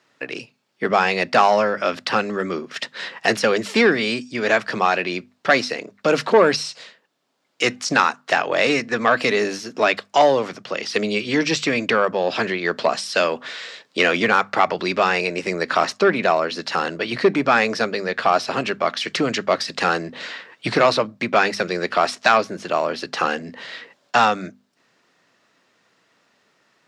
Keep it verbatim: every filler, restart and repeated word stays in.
You're buying a dollar of ton removed. And so in theory, you would have commodity pricing. But of course, it's not that way. The market is like all over the place. I mean, you're just doing durable hundred-year plus. So, you know, you're not probably buying anything that costs thirty dollars a ton, but you could be buying something that costs one hundred bucks or two hundred bucks a ton. You could also be buying something that costs thousands of dollars a ton. Um,